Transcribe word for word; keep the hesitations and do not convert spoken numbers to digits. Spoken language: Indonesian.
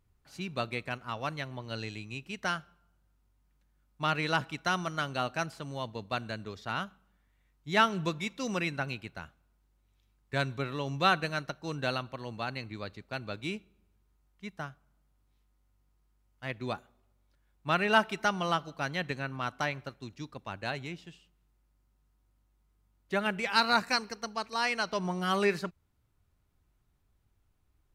bagaikan awan yang mengelilingi kita. Marilah kita menanggalkan semua beban dan dosa yang begitu merintangi kita, dan berlomba dengan tekun dalam perlombaan yang diwajibkan bagi kita. Ayat dua. Marilah kita melakukannya dengan mata yang tertuju kepada Yesus. Jangan diarahkan ke tempat lain atau mengalir.